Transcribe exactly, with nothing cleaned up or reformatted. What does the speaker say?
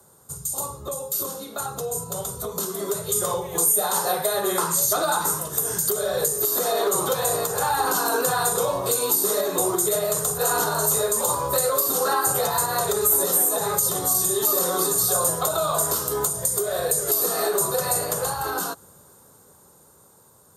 엉뚱뚱이만 몸통통 우리 왜 이러고 살아가는지 가자! 되대로 되라고 이제 모르겠다 제 멋대로 돌아가는 세상 지칠대로 지쳐 되대로 되라